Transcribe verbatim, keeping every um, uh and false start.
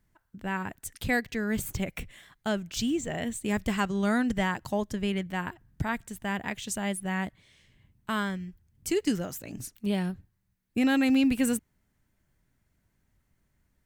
that characteristic of Jesus. You have to have learned that, cultivated that, practiced that, exercised that, um, to do those things. Yeah. You know what I mean? Because it's